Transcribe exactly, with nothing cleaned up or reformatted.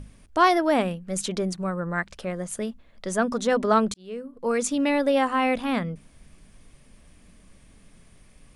"By the way," Mister Dinsmore remarked carelessly, "does Uncle Joe belong to you, or is he merely a hired hand?"